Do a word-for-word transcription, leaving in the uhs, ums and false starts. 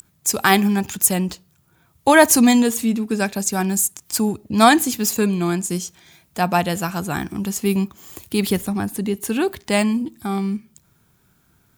zu hundert Prozent oder zumindest, wie du gesagt hast, Johannes, zu neunzig bis fünfundneunzig da bei der Sache sein. Und deswegen gebe ich jetzt nochmal zu dir zurück, denn ähm,